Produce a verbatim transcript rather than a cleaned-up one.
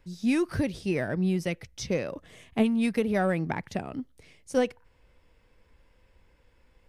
you could hear music too, and you could hear a ringback tone. So like